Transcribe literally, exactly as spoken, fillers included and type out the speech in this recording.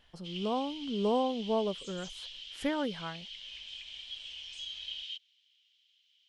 was a long, long wall of earth, very high.